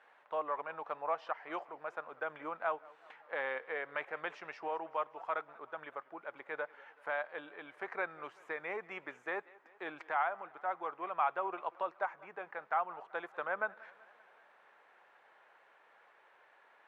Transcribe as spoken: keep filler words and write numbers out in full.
طال رغم انه كان مرشح يخرج مثلا قدام ليون او ما يكملش مشواره، برضه خرج من قدام ليفربول قبل كده. فالفكره انه السنه دي بالذات التعامل بتاع جوارديولا مع دوري الابطال تحديدا كان تعامل مختلف تماما.